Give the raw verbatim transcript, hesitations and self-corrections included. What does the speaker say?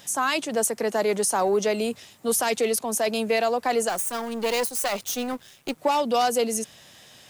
site da Secretaria de Saúde. Ali no site eles conseguem ver a localização, o endereço certinho e qual dose eles